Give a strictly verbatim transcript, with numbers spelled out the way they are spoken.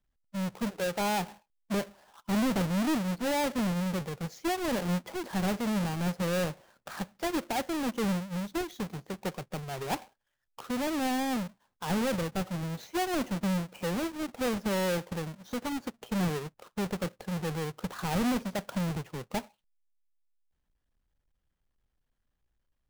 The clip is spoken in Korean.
음, 그럼 내가 뭐 아니 나 물을 무서워하진 않는데 내가 수영을 엄청 잘하지는 않아서 갑자기 빠지면 좀 무서울 수도 있을 것 같단 말이야. 그러면 아예 내가 그냥 수영을 조금 배운 상태에서 그런 수상스키나 웨이크보드 같은 거를 그 다음에 시작하는 게 좋을까?